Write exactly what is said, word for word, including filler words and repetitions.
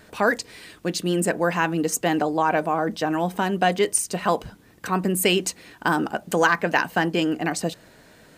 part, which means that we're having to spend a lot of our general fund budgets to help compensate um, the lack of that funding in our special.